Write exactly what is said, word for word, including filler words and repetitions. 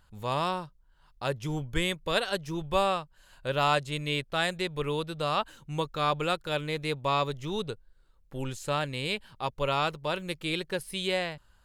वाह्, अजूबें पर अजूबा! राजनेताएं दे बरोध दा मकाबला करने दे बावजूद, पुलसा ने अपराध पर नकेल कस्सी ऐ!